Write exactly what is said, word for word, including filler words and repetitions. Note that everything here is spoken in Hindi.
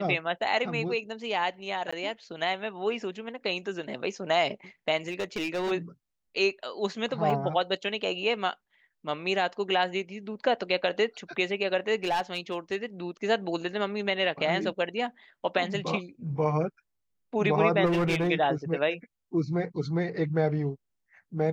फेमस था। अरे मेरे को वो एकदम से याद नहीं आ रहा था यार, सुना है, मैं वही सोचू, मैंने कहीं तो सुना है भाई, सुना है पेंसिल का छिलका वो एक उसमें तो भाई हाँ बहुत बच्चों ने क्या किया है, म- मम्मी रात को गिलास देती थी दूध का, तो क्या करते थे छुपके से, क्या करते थे गिलास वहीं छोड़ते थे, दूध के साथ बोलते थे मम्मी मैंने रखा है, भाई, सब कर दिया, और पेंसिल ब, छील बहुत पूरी पूरी बहुत पेंसिल लोगों ने छील के नहीं डालते थे उसमें भाई। उसमें उसमें एक मैं भी हूँ। मैं